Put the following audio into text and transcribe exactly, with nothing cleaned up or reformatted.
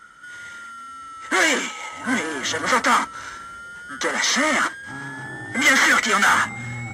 Oui, oui, je vous entends. De la chair? Bien sûr qu'il y en a.